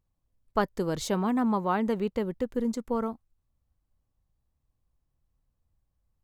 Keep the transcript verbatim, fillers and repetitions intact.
பத்து வருஷமா நம்ம வாழ்ந்த வீட்ட விட்டு பிரிஞ்சு போறோம்.